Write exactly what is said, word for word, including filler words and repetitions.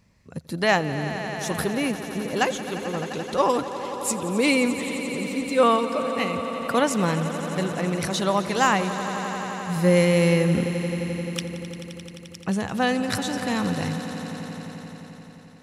אתה יודע, שולחים לי, אליי שולחים כל הזמן הקלטות, צילומים, וידאו, כל מיני, כל הזמן. אני מניחה שלא רק אליי. ו... אז, אבל אני מניחה שזה קיים עדיין.